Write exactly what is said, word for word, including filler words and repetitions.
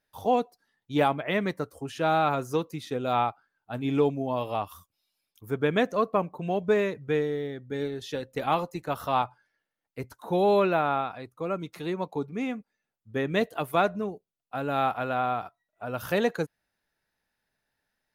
פחות יעמעם את התחושה הזאת של אני לא מוערך. ובאמת עוד פעם, כמו ב, ב, ב, שתיארתי ככה את כל, ה, את כל המקרים הקודמים, באמת עבדנו על, ה, על, ה, על החלק הזה,